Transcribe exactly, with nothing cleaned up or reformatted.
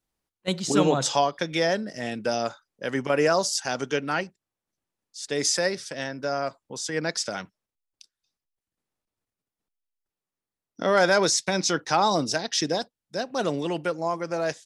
Thank you so much. We will talk again, and uh, everybody else, have a good night. Stay safe, and uh, we'll see you next time. All right, that was Spencer Collins. Actually, that that went a little bit longer than I